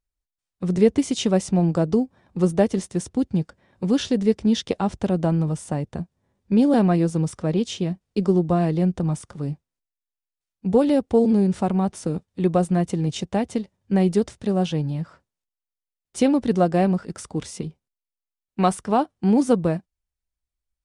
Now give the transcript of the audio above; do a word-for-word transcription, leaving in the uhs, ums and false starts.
В две тысячи восьмом году в издательстве «Спутник» вышли две книжки автора данного сайта «Милое мое Замоскворечье» и «Голубая лента Москвы». Более полную информацию любознательный читатель найдет в приложениях. Темы предлагаемых экскурсий. Москва, Муза Б.